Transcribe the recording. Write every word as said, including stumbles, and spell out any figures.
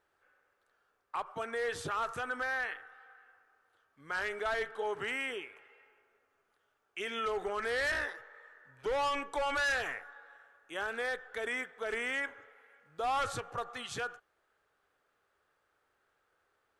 अपने शासन में महंगाई को भी इन लोगों ने दो अंकों में यानी करीब करीब दस प्रतिशत